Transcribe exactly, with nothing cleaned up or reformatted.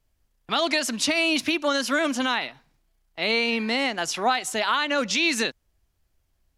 Am I looking at some changed people in this room tonight? Amen. That's right. Say, I know Jesus.